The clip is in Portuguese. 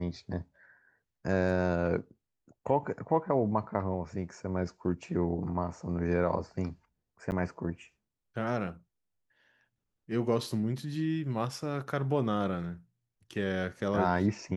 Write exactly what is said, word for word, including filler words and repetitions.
né? É, qual, que- qual que é o macarrão, assim, que você mais curtiu, massa no geral, assim, que você mais curte? Cara, eu gosto muito de massa carbonara, né? Que é aquela. Aí sim,